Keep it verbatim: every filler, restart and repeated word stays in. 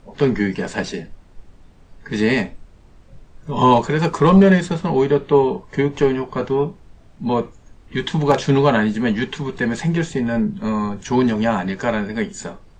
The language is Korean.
어떤 교육이야, 사실. 그지? 어, 그래서 그런 면에 있어서는 오히려 또 교육적인 효과도 뭐 유튜브가 주는 건 아니지만 유튜브 때문에 생길 수 있는 어, 좋은 영향 아닐까라는 생각이 있어.